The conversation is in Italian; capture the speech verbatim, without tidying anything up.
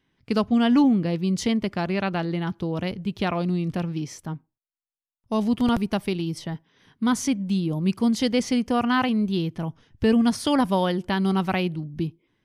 che dopo una lunga e vincente carriera da allenatore dichiarò in un'intervista: «Ho avuto una vita felice, ma se Dio mi concedesse di tornare indietro per una sola volta non avrei dubbi.